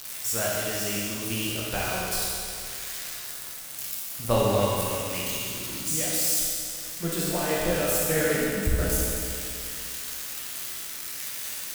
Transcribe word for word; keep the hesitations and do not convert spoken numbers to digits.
is that it is a movie about the love of making movies. Yes. Which is why it hit us very impressive.